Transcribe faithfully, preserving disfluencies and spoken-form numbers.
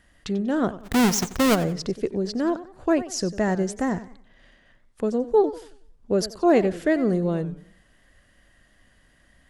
Do not be surprised if it was not quite so bad as that, for the wolf was quite a friendly one.